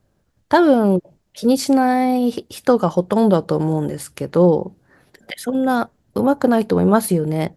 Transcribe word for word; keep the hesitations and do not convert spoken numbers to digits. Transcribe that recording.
多分気にしない人がほとんどだと思うんですけど、だってそんな上手くない人もいますよね。